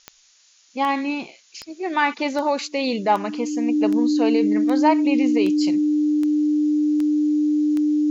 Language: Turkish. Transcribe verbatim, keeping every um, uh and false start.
Yani şehir merkezi hoş değildi ama kesinlikle bunu söyleyebilirim. Özellikle Rize için.